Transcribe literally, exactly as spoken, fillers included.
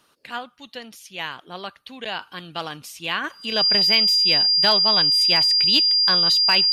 Cal potenciar la lectura en valencià i la presència del valencià escrit en l'espai